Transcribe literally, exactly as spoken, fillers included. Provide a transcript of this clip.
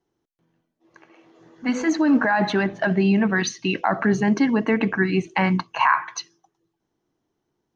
This is when graduates of the university are presented with their degrees and "capped".